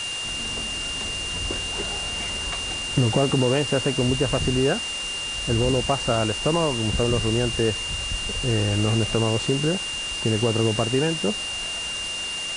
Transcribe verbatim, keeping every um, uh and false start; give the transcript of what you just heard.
Lo cual, como ven, se hace con mucha facilidad. El bolo pasa al estómago, como saben los rumiantes, eh, no es un estómago simple, tiene cuatro compartimentos.